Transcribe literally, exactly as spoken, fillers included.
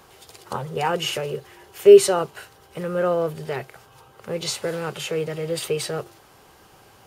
Um, yeah, I'll just show you. Face up in the middle of the deck. Let me just spread them out to show you that it is face up.